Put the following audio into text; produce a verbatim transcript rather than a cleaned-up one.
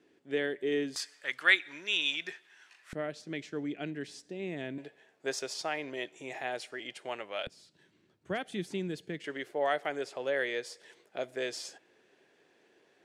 there is a great need for us to make sure we understand this assignment he has for each one of us. Perhaps you've seen this picture before. I find this hilarious, of this